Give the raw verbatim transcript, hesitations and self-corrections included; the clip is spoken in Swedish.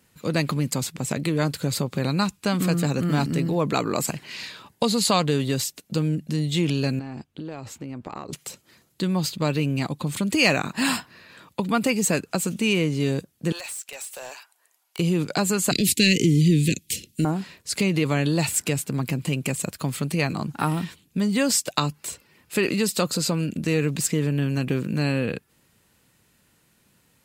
Och den kom in till oss och bara så här, gud jag har inte kunnat sova på hela natten för mm, att vi hade ett mm, möte mm. igår, bla bla, så här. Och så sa du just de, den gyllene lösningen på allt. Du måste bara ringa och konfrontera. Och man tänker så här, alltså det är ju det läskigaste i huvudet. Alltså så här, ofta i huvudet uh. så kan ju det vara det läskigaste man kan tänka sig att konfrontera någon. Uh. Men just att, för just också som det du beskriver nu när du, när